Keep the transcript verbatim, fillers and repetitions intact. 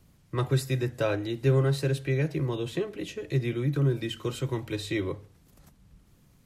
Ma questi dettagli devono essere spiegati in modo semplice e diluito nel discorso complessivo.